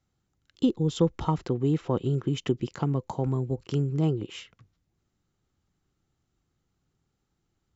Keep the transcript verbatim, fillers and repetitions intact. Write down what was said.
it also paved the way for English to become a common working language